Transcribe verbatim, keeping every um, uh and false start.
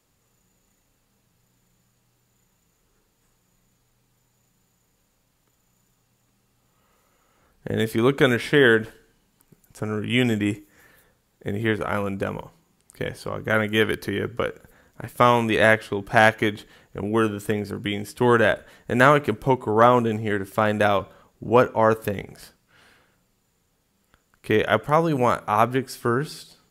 And if you look under shared, it's under Unity, and here's Island Demo. Okay, so I gotta give it to you, but I found the actual package and where the things are being stored at. And now I can poke around in here to find out what are things. Okay, I probably want objects first,